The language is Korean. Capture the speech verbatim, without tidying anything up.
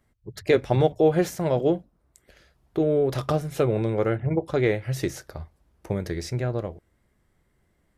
어떻게 밥 먹고 헬스장 가고 또 닭가슴살 먹는 거를 행복하게 할 수 있을까? 보면 되게 신기하더라고.